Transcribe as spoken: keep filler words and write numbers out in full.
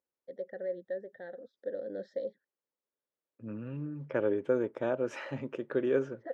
de carreritas de carros, pero no sé. Mm, carreritas de carros, qué curioso.